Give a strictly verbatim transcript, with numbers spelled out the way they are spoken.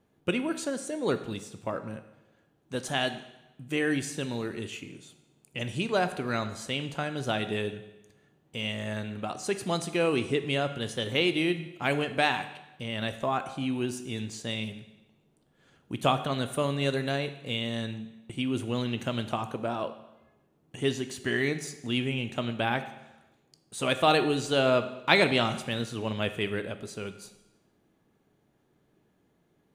But he works in a similar police department that's had very similar issues. And he left around the same time as I did. And about six months ago, he hit me up and I said, hey, dude, I went back. And I thought he was insane. We talked on the phone the other night, and he was willing to come and talk about his experience leaving and coming back. So I thought it was, uh, I got to be honest, man, this is one of my favorite episodes.